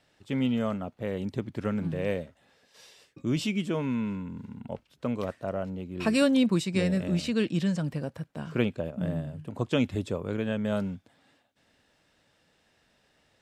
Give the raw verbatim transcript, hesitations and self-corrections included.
유시민 의원 앞에 인터뷰 들었는데 음. 의식이 좀 없었던 것 같다라는 얘기를. 박 의원님이 보시기에는 네. 의식을 잃은 상태 같았다. 그러니까요. 음. 네. 좀 걱정이 되죠. 왜 그러냐면